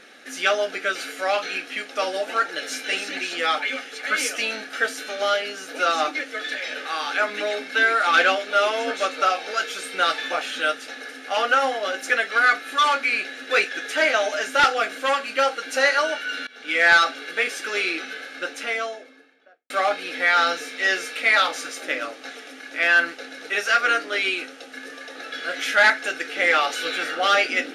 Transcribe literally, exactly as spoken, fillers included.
It's yellow because Froggy puked all over it and it stained the uh, pristine, crystallized uh, uh, emerald there. I don't know, but uh, let's just not question it. Oh no, it's gonna grab Froggy! Wait, the tail? Is that why Froggy got the tail? Yeah, basically, the tail that Froggy has is Chaos's tail. And it is evidently attracted to Chaos, which is why it